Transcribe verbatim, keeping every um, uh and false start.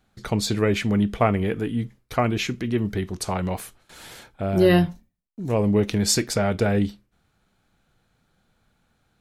consideration when you're planning it, that you kind of should be giving people time off. Um, yeah. Rather than working a six-hour day.